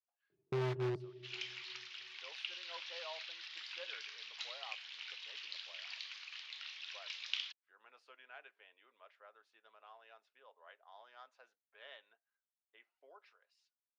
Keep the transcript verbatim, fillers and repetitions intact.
So he's still sitting okay, all things considered, in the playoffs in terms of making the playoffs. But if you're a Minnesota United fan, you would much rather see them at Allianz Field, right? Allianz has been a fortress